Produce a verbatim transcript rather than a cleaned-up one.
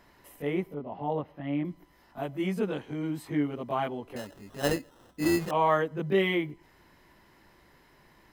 faith or the Hall of Fame, uh, these are the who's who of the Bible characters, right? These are the big